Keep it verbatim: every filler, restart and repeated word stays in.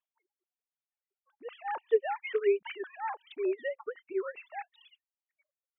This is actually too fast music with fewer steps.